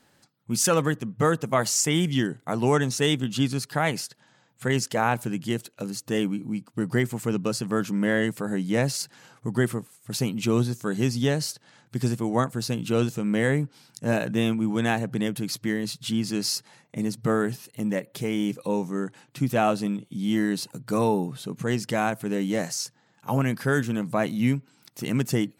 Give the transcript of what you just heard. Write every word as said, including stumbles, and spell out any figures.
We celebrate the birth of our Savior, our Lord and Savior, Jesus Christ. Praise God for the gift of this day. We, we, we're grateful for the Blessed Virgin Mary for her yes. We're grateful for Saint Joseph for his yes, because if it weren't for Saint Joseph and Mary, uh, then we would not have been able to experience Jesus and his birth in that cave over two thousand years ago. So praise God for their yes. I want to encourage and invite you to imitate